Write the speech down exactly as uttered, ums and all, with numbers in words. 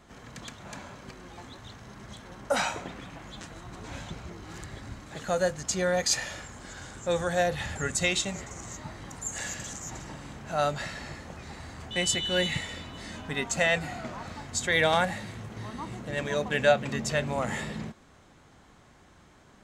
I call that the T R X overhead rotation. Um, basically, we did ten straight on, and then we opened it up and did ten more.